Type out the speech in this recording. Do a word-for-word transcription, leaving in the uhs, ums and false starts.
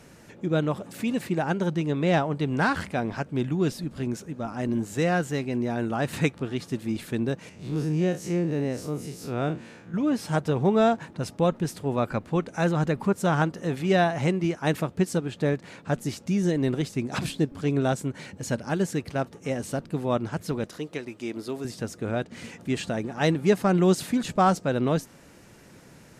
über noch viele, viele andere Dinge mehr. Und im Nachgang hat mir Louis übrigens über einen sehr, sehr genialen Lifehack berichtet, wie ich finde. Ich muss ihn hier erzählen, denn er ist uns nicht zu hören. Louis hatte Hunger, das Bordbistro war kaputt, also hat er kurzerhand via Handy einfach Pizza bestellt, hat sich diese in den richtigen Abschnitt bringen lassen. Es hat alles geklappt, er ist satt geworden, hat sogar Trinkgeld gegeben, so wie sich das gehört. Wir steigen ein, wir fahren los, viel Spaß bei der neuesten